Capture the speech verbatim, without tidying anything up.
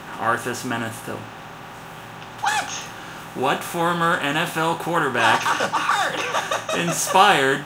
Arthas Menethil. What? What former N F L quarterback inspired